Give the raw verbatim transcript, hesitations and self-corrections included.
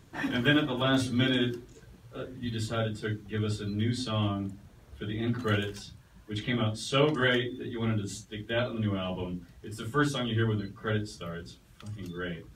And then at the last minute, uh, you decided to give us a new song for the end credits, which came out so great that you wanted to stick that on the new album. It's the first song you hear when the credits start. It's fucking great.